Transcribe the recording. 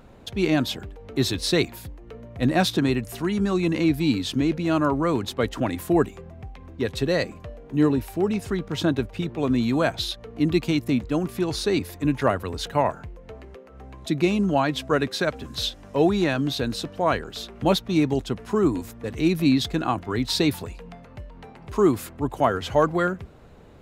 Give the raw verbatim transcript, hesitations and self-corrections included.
To be answered, is it safe? An estimated three million A Vs may be on our roads by twenty forty. Yet today, nearly forty-three percent of people in the U S indicate they don't feel safe in a driverless car. To gain widespread acceptance, O E Ms and suppliers must be able to prove that A Vs can operate safely. Proof requires hardware,